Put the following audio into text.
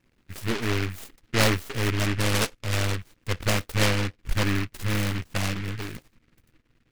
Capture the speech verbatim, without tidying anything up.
It is, was a member of the Plateau Comintern family.